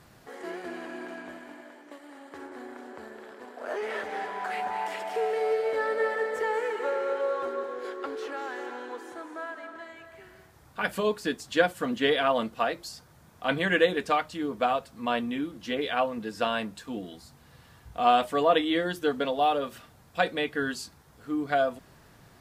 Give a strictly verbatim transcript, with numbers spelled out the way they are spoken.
Hi folks, it's Jeff from J. Allen Pipes. I'm here today to talk to you about my new J. Allen Design tools. Uh, for a lot of years there have been a lot of pipe makers who have